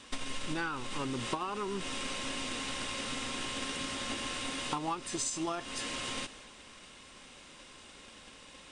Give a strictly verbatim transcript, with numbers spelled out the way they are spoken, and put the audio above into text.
Now, on the bottom, I want to select